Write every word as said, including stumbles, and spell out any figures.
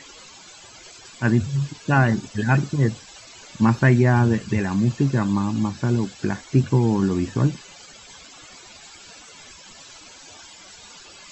A ti te gusta el, el arte más allá de, de la música, más, más a lo plástico o lo visual.